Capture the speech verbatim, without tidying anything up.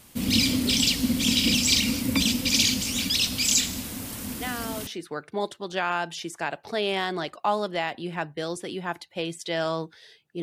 Now she's worked multiple jobs. She's got a plan, like all of that. You have bills that you have to pay still.